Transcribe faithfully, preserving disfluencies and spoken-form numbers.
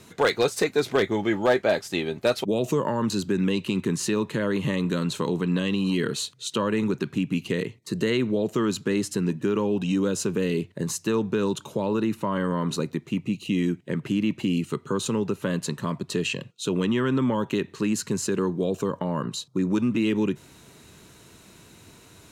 Break. Let's take this break. We'll be right back, Steven. That's Walther Arms has been making concealed carry handguns for over ninety years, starting with the P P K. Today, Walther is based in the good old U S of A and still builds quality firearms like the P P Q and P D P for personal defense and competition. So when you're in the market, please consider Walther Arms. We wouldn't be able to